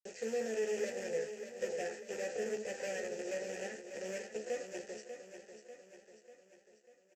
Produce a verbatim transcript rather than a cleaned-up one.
eta irakurritakoaren bigarrena, Robertuko dituzte.